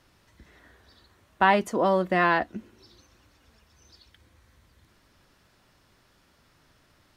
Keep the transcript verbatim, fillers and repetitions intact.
Bye to all of that.